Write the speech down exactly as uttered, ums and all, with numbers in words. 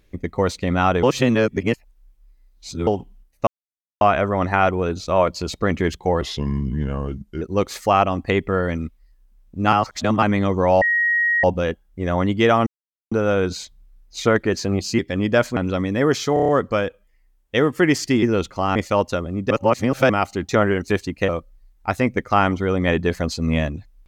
the course came out. It was in the beginning. So the thought everyone had was, oh, it's a sprinter's course, and you know, it, it looks flat on paper and not climbing overall. But you know, when you get on to those circuits and you see, and you definitely, I mean, they were short, but they were pretty steep. Those climbs, you felt them, and you definitely felt them after two hundred fifty K. I think the climbs really made a difference in the end.